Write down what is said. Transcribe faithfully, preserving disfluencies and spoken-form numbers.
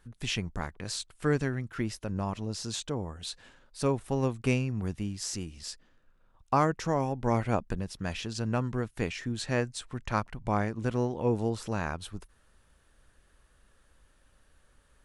fishing practice further increased the Nautilus's stores, so full of game were these seas. Our trawl brought up in its meshes a number of fish whose heads were topped by little oval slabs with